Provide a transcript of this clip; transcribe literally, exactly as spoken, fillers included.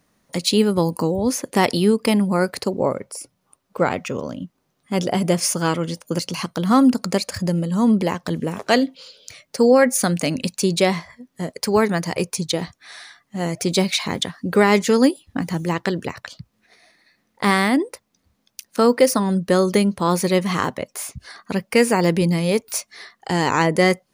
achievable goals that you can work towards gradually. هاد الأهداف صغار واللي تقدر تلحق لهم تقدر تخدم لهم بالعقل بالعقل. towards something اتجاه uh, toward معناتها اتجاه uh, اتجاه حاجة. gradually معناتها بالعقل بالعقل. and focus on building positive habits. ركز على بناية uh, عادات